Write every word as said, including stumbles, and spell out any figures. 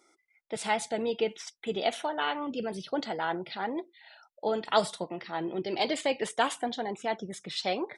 Das heißt, bei mir gibt es P D F-Vorlagen, die man sich runterladen kann und ausdrucken kann. Und im Endeffekt ist das dann schon ein fertiges Geschenk.